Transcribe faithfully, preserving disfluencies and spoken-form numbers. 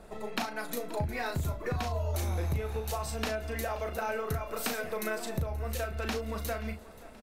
con ganas de un comienzo, bro. El tiempo pasa lento y la verdad lo represento. Me siento contento, el humo está en mi